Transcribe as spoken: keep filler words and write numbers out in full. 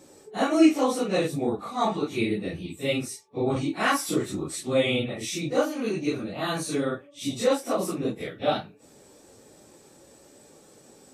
Emily tells him that it's more complicated than he thinks, but when he asks her to explain, she doesn't really give him an answer, she just tells him that they're done.